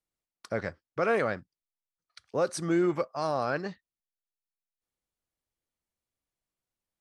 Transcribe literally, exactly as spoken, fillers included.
Okay. But anyway, let's move on.